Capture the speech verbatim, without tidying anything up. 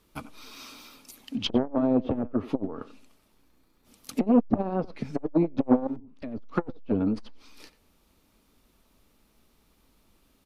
Jeremiah chapter four. Any task that we do as Christians